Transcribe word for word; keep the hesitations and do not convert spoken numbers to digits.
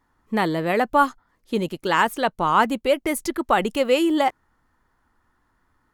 நல்ல வேளைப்பா, இன்னைக்கு கிளாஸ்ல பாதி பேர் டெஸ்டுக்கு படிக்கவே இல்ல.